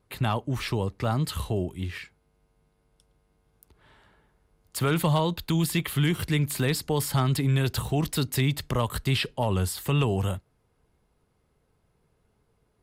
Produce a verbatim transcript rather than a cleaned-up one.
genau auf Schulgelände gekommen ist. zwölftausendfünfhundert Flüchtlinge zu Lesbos haben in einer kurzen Zeit praktisch alles verloren.